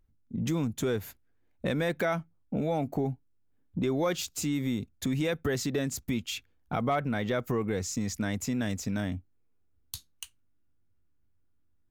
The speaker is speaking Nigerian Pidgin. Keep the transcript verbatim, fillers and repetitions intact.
June twelfth. Emeka Nwonko dey watch T V to hear president speech about Naija progress since nineteen ninety-nine.